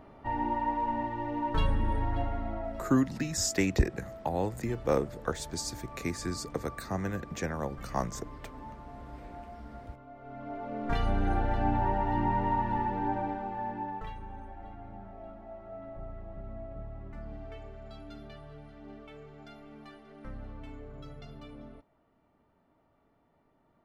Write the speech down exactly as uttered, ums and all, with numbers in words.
Crudely stated, all of the above are specific cases of a common general concept.